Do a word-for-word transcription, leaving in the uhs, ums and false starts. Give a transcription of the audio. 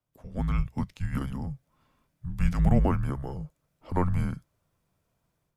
구원을 얻기 위하여 믿음으로 말미암아 하나님의